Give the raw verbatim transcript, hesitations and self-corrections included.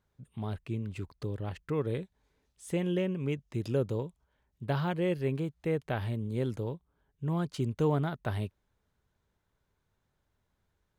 ᱢᱟᱨᱠᱤᱱ ᱡᱩᱠᱛᱚᱨᱟᱥᱴᱨᱚ ᱨᱮ ᱥᱮᱱᱞᱮᱱ ᱢᱤᱫ ᱛᱤᱨᱞᱟᱹ ᱫᱚ ᱰᱟᱦᱟᱨ ᱨᱮ ᱨᱮᱸᱜᱮᱡ ᱛᱮ ᱛᱟᱦᱮᱱ ᱧᱮᱞ ᱫᱚ ᱱᱚᱶᱟ ᱪᱤᱱᱛᱟᱹᱣᱟᱱᱟᱜ ᱛᱟᱦᱮᱸ ᱾